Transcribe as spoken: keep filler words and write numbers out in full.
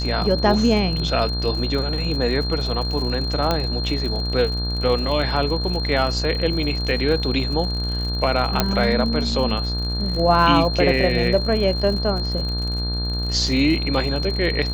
decía, yo también. O sea, dos millones y medio de personas por una entrada es muchísimo, pero, pero no es algo como que hace el Ministerio de Turismo para ah, atraer a personas. Wow, pero que, tremendo proyecto entonces. Sí, imagínate que